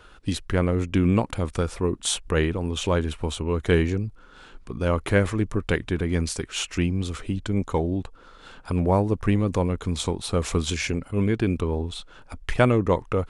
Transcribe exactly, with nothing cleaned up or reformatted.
These pianos do not have their throats sprayed on the slightest possible occasion, but they are carefully protected against extremes of heat and cold, and while the prima donna consults her physician only at intervals, a piano doctor